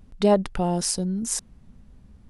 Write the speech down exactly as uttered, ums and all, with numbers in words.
dead persons.